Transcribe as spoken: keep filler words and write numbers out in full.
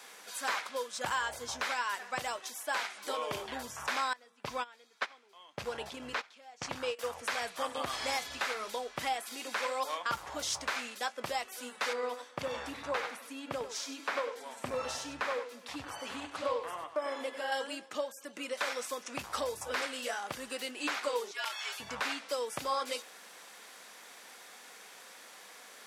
Top, close your eyes as you ride. Right out your socks, don't lose his mind as he grind in the tunnel. Wanna give me the cash he made off his last bundle? Nasty girl, won't pass me the world. I push the beat, not the backseat girl. Don't be broke, you see, no, she floats. Murder she wrote and keeps the heat close. Burn nigga, we post to be the illest on three coasts. Familiar, bigger than egos. Y'all dig DeVito, small nigga.